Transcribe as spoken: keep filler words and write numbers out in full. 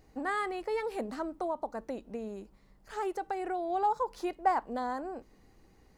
หน้านี้ก็ยังเห็นทำตัวปกติดีใครจะไปรู้แล้วเขาคิดแบบนั้น